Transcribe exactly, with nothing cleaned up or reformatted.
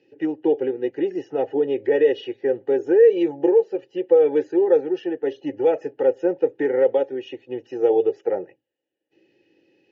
топливный кризис на фоне горящих эн пэ зэ и вбросов типа вэ эс о разрушили почти двадцать процентов перерабатывающих нефтезаводов страны.